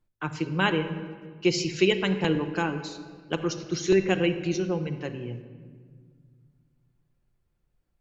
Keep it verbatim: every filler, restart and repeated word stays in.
Afirmaren que si feia tancar els locals, la prostitució de carrer i pisos augmentaria.